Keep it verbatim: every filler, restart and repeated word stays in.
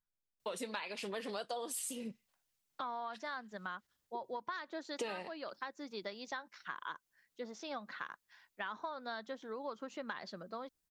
我去买个什么什么东西。哦，这样子吗？我我爸就是他会有他自己的一张卡，就是信用卡，然后呢就是如果出去买什么东西